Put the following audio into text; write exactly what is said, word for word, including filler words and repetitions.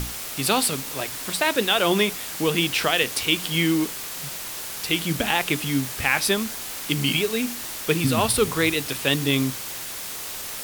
he's also, like, Verstappen, not only will he try to take you take you back if you pass him immediately, but he's also great at defending